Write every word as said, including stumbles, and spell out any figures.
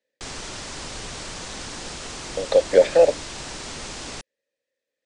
Encore plus hard.